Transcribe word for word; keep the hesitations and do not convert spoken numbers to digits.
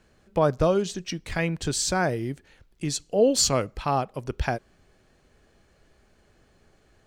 by those that you came to save is also part of the pattern.